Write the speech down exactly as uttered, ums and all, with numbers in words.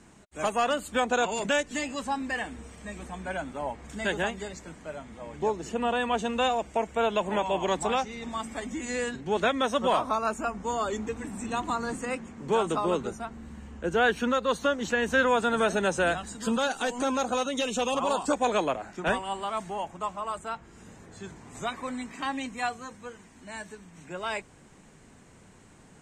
Qazarın spion tarafida. Ne bo'lsam beraman. Ne bo'lsam beraman javob. Ne bo'lsam kelishtirib beraman javob. Bo'ldi. Shinaray mashinada olib borib beradilar, hurmatli oburatchilar. Mastagil. Bo'ldi, hammasi bor. Xolasa bor. Endi bir zilam olasak. Bo'ldi, bo'ldi. Ajoyib, shunda do'stim, ishlaysiz, rivojini bersanasa. Shunda aytgan narxlardan kelishadigan bo'ladi ko'p olganlara. Ko'p olganlara bor. Xudo xolasa shu zakonning komment yozib bir nima deb like